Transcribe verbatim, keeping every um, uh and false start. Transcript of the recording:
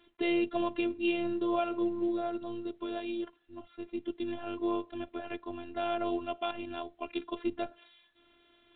Estoy como que viendo algún lugar donde pueda ir. No sé si tú tienes algo que me puedas recomendar o una página o cualquier cosita.